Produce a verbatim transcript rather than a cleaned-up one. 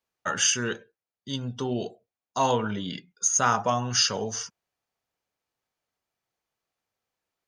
尔是印度奥里萨邦首府。